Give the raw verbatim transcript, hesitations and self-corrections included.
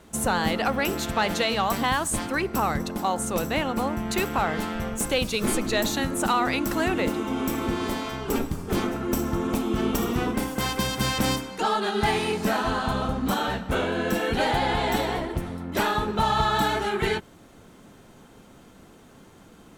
Side, arranged by J. Allhouse, three-part, also available, two-part. Staging suggestions are included. Gonna lay down my burden down by the river.